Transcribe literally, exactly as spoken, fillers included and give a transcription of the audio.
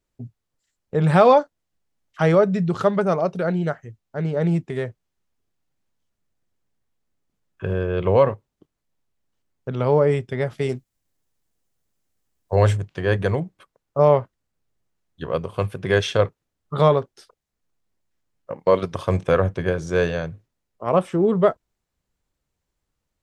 الهوا هيودي الدخان بتاع القطر انهي ناحيه، انهي انهي اتجاه؟ آه لورا. اللي هو ايه، اتجاه فين؟ هو مش في اتجاه الجنوب؟ اه. يبقى الدخان في اتجاه الشرق. غلط. امال الدخان ده هيروح اتجاه ازاي يعني؟ معرفش، قول بقى.